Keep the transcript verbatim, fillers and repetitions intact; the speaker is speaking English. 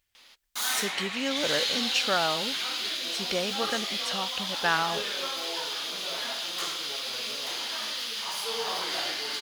To give you a little intro, today we're going to be talking about